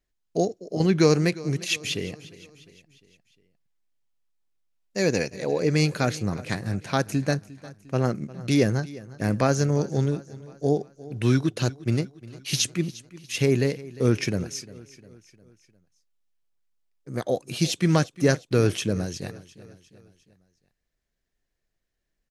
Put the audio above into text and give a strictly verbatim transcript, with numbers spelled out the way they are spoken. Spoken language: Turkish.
O onu görmek müthiş bir şey yani. Evet, evet. E, o emeğin karşılığında ama yani, hani tatilden falan bir yana yani bazen o onu o duygu tatmini hiçbir şeyle ölçülemez. Ve o hiçbir maddiyatla ölçülemez yani.